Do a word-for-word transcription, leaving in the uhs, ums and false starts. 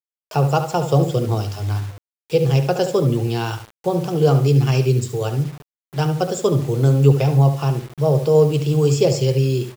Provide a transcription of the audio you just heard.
เท่ากับชาวสองส่วนหอยเท่านั้นเฮ็ดให้ปัตตะส้นยุ่งยากพร้อมทั้งเรื่องดินไห้ดินสวนดังปัตตะส้นผู้หนึ่งอยู่แขวงหัวพันเว้าโตวิธีอุยเสียเสรี